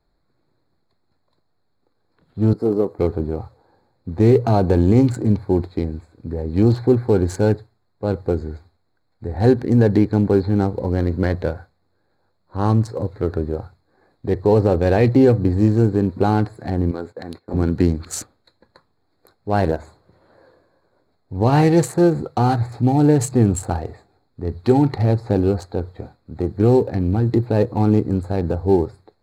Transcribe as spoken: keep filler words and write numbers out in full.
Users of Protozoa. They are the links in food chains. They are useful for research purposes. They help in the decomposition of organic matter. Harms of Protozoa. They cause a variety of diseases in plants, animals, and human beings. Virus. Viruses are smallest in size. They don't have cellular structure. They grow and multiply only inside the host.